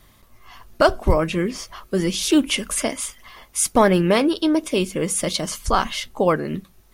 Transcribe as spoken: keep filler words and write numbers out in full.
Buck Rogers was a huge success, spawning many imitators such as Flash Gordon.